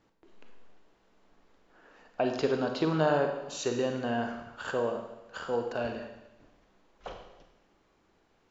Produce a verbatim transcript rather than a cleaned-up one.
Альтернативная вселенная Хеталия.